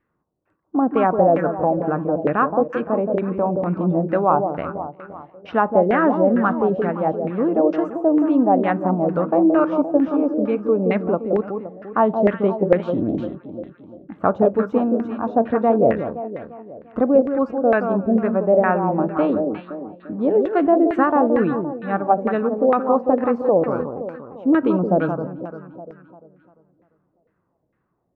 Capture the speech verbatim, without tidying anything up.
Matei apelează prompt la Chiocheracoții, care trimite un contingent de oaste. Și la Teleajen, Matei și aliații lui reușesc să învingă alianța moldovenilor și să fie subiectul neplăcut al certei cu vecinii. Sau cel puțin, așa credea el. Trebuie spus că, din punct de vedere al lui Matei, el își vedea de țara lui, iar Vasile Lupu a fost agresorul. Și Matei nu s-a răzbunat.